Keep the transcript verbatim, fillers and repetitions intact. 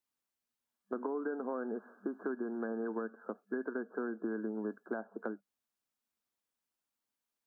The golden horn is featured in many works of literature dealing with classical